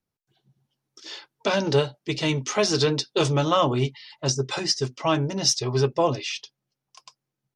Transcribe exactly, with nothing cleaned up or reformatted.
Banda became President of Malawi as the post of Prime Minister was abolished.